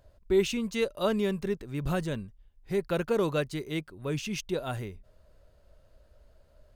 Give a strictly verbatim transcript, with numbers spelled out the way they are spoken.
पेशींचे अनियंत्रित विभाजन हे कर्करोगाचे एक वैशिष्ट्य आहे.